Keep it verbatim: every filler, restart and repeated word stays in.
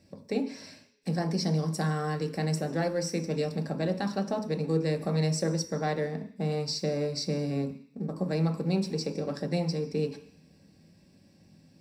אותי. הבנתי שאני רוצה להיכנס לדרייבר סיט ולהיות מקבלת ההחלטות, בניגוד לכל מיני סרוויס פרוביידר, שבכובעים הקודמים שלי, שהייתי עורכת דין, שהייתי